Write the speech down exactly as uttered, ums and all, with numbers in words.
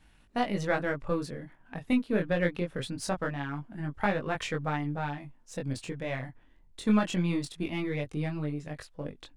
That is rather a poser. I think you had better give her some supper now, and a private lecture by and by, said Mister Bear, too much amused to be angry at the young lady's exploit.